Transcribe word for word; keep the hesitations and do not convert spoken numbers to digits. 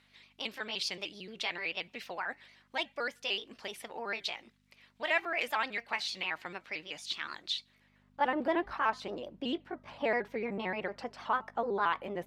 information that you generated before, like birth date and place of origin, whatever is on your questionnaire from a previous challenge. But I'm going to caution you, be prepared for your narrator to talk a lot in this